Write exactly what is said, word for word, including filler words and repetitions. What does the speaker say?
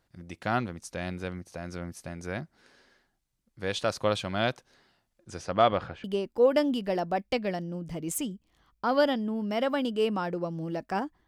דיקן, ומצטיין זה, ומצטיין זה, ומצטיין זה. ויש את האסכולה שאומרת, זה סבבה חשוב. ಹೀಗೆ ಕೋಡಂಗಿಗಳ ಬಟ್ಟೆಗಳನ್ನು ಧರಿಸಿ ಅವರನ್ನು ಮೆರವಣಿಗೆ ಮಾಡುವ ಮೂಲಕ